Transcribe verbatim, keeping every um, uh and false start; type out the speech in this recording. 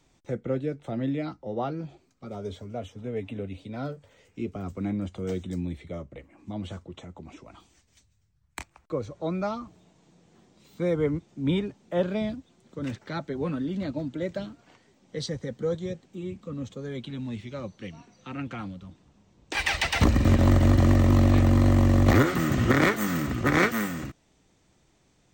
C-Project familia oval para desoldar su D B Killer original y para poner nuestro D B Killer modificado premium. Vamos a escuchar cómo suena. Chicos, Honda C B mil R con escape, bueno, en línea completa, S C Project y con nuestro D B Killer modificado premium. Arranca la moto.